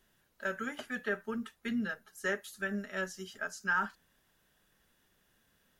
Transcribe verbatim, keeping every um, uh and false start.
Dadurch wird der Bund bindend, selbst wenn er sich als Nach